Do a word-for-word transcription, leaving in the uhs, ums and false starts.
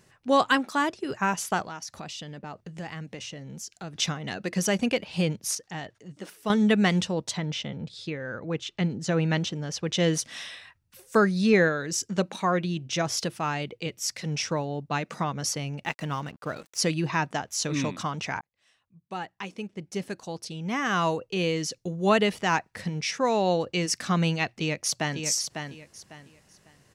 Well, I'm glad you asked that last question about the ambitions of China, because I think it hints at the fundamental tension here, which, and Zoe mentioned this, which is for years, the party justified its control by promising economic growth. So you have that social mm. contract. But I think the difficulty now is, what if that control is coming at the expense, the expense, the expense, the expense.